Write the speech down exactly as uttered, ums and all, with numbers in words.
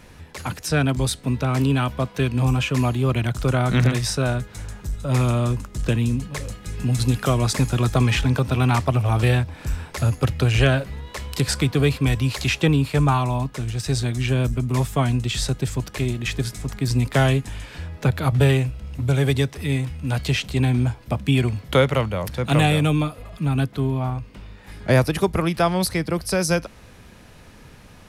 akce nebo spontánní nápad jednoho našeho mladého redaktora, mm-hmm. který se, který mu vznikla vlastně tato myšlenka, tenhle nápad v hlavě, protože těch skateových médiích tištěných je málo, takže si řekl, že by bylo fajn, když se ty fotky, když ty fotky vznikají, tak aby byly vidět i na těštěném papíru. To je pravda, to je pravda. A ne jenom na netu. A, a já teďko prolítávám skaterock tečka cé zet